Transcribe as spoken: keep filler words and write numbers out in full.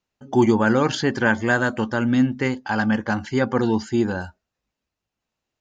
cuyo valor se traslada totalmente a la mercancía producida.